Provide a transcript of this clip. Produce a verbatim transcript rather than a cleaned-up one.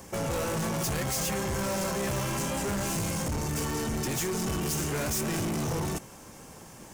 Texture of your breath. Did you lose the grasping hope?